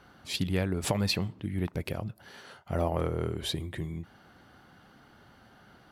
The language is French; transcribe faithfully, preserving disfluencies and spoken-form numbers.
filiale formation de Hewlett Packard. Alors, euh, c'est une, une